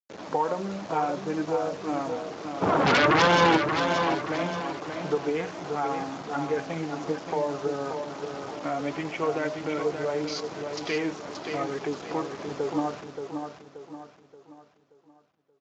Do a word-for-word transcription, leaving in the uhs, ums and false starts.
Bottom, uh, there is a uh, the base. Uh, I'm guessing this is for uh, uh, making sure that the device stays, uh, it is put, it does not, it does not, it does not.